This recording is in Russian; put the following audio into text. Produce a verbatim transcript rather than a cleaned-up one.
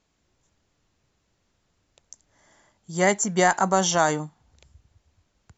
я тебя обожаю